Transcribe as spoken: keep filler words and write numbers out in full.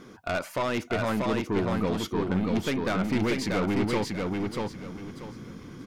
Uh, five behind uh, five Liverpool behind goal scored. And you think that a few weeks ago we were talking. We were talking. We were talking.